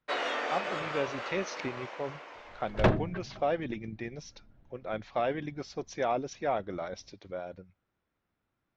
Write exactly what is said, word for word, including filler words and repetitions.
Am Universitätsklinikum kann der Bundesfreiwilligendienst und ein freiwilliges soziales Jahr geleistet werden.